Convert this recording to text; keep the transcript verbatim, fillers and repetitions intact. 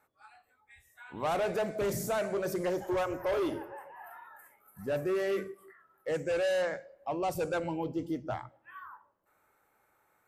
Warajam pesan buna singgah tuan toi. Jadi etere Allah sedang menguji kita.